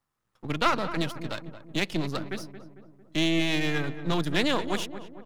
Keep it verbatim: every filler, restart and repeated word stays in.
Я говорю, да, да, конечно, кидай. Я кинул запись. И, на удивление, очень